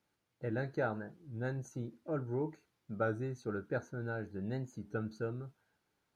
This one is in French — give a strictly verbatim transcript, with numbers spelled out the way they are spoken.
Elle incarne Nancy Holbrook, basée sur le personnage de Nancy Thompson.